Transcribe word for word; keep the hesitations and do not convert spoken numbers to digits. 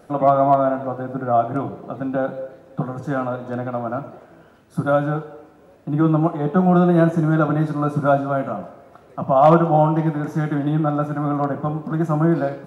ഭാഗമാകാനായിട്ടുള്ള അദ്ദേഹത്തിൻ്റെ ഒരു ആഗ്രഹവും അതിൻ്റെ തുടർച്ചയാണ് ജനഗണമന. സുരാജ് എനിക്ക് നമ്മൾ ഏറ്റവും കൂടുതൽ ഞാൻ സിനിമയിൽ അഭിനയിച്ചിട്ടുള്ളത് സുരാജുമായിട്ടാണ്. അപ്പോൾ ആ ഒരു ബോണ്ടിങ് തീർച്ചയായിട്ടും ഇനിയും നല്ല സിനിമകളിലൂടെ, ഇപ്പം പുള്ളിക്ക് സമയമില്ല,